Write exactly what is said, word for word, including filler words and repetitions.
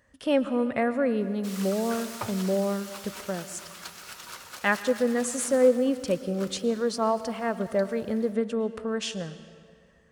He came home every evening more and more depressed. After the necessary leave-taking which he had resolved to have with every individual parishioner,